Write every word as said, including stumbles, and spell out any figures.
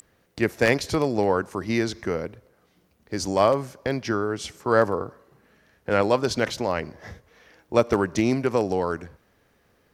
Give thanks to the Lord, for he is good. His love endures forever. And I love this next line. Let the redeemed of the Lord